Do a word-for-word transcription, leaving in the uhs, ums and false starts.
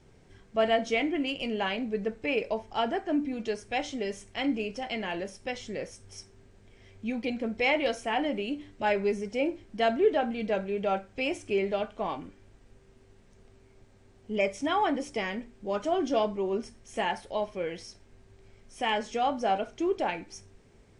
but are generally in line with the pay of other computer specialists and data analyst specialists. You can compare your salary by visiting w w w dot pay scale dot com. Let's now understand what all job roles S A S offers. S A S jobs are of two types: